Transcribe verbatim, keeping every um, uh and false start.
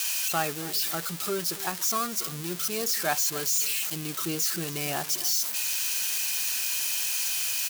Fibers are composed of axons of nucleus gracilis and nucleus cuneatus.